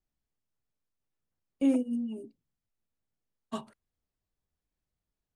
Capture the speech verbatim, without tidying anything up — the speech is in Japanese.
ええ、あ、